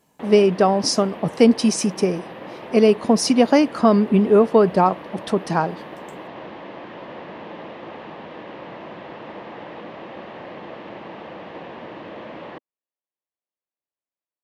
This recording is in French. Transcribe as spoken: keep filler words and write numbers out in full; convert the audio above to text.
dans son authenticité. Elle est considérée comme une œuvre d'art totale.